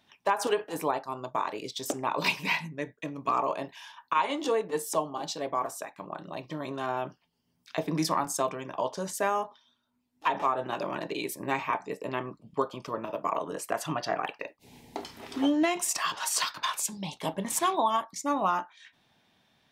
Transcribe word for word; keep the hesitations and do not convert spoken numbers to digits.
That's what it is like on the body. It's just not like that in the, in the bottle. And I enjoyed this so much that I bought a second one. Like during the, I think these were on sale during the Ulta sale. I bought another one of these and I have this and I'm working through another bottle of this. That's how much I liked it. Next up, let's talk about some makeup. And it's not a lot. It's not a lot.